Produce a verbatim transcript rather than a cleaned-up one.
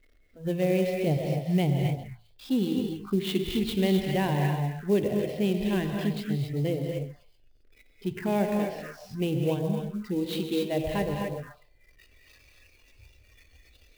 The very steps of men. He who should teach men to die would at the same time teach them to live. Dicharchus made one to which he gave that title.